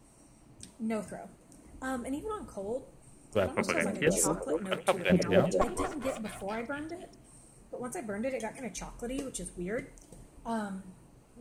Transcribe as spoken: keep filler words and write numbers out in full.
No throw. Um, and even on cold, it almost has like a chocolate note to it now, which I didn't get before I burned it. But once I burned it, it got kind of chocolatey, which is weird. Um,